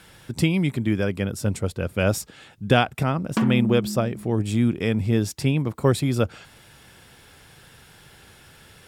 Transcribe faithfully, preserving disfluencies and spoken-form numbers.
the team, you can do that again at SunTrust F S dot com. That's the main website for Jude and his team. Of course, he's a